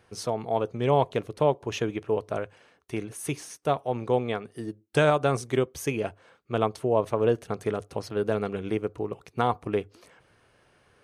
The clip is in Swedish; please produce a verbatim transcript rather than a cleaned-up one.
som av ett mirakel får tag på tjugo plåtar till sista omgången i dödens grupp C mellan två av favoriterna till att ta sig vidare, nämligen Liverpool och Napoli.